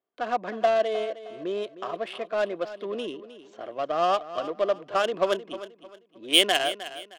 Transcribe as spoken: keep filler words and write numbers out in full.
अतः भण्डारे मे आवश्यकानि वस्तूनि सर्वदा अनुपलब्धानि भवन्ति, येन